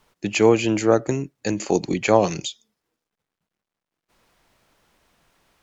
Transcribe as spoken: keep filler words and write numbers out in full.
The Georgian Dragon and Fordwich Arms.